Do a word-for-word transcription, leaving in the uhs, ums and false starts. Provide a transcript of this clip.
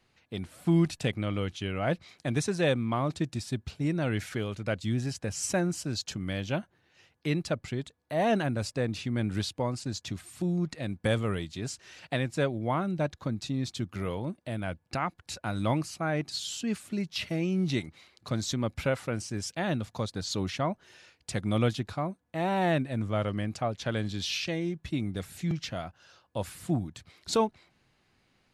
in food technology, right? And this is a multidisciplinary field that uses the senses to measure, interpret, and understand human responses to food and beverages. And it's a one that continues to grow and adapt alongside swiftly changing consumer preferences and, of course, the social, technological, and environmental challenges shaping the future of food. So